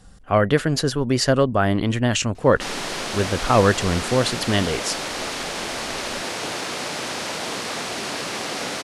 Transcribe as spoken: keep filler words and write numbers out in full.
Our differences will be settled by an international court with the power to enforce its mandates.